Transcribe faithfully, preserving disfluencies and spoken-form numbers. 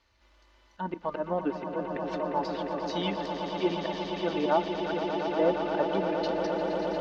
Indépendamment de ses bonnes performances sportives, Eric Birléa est un athlète à double titre.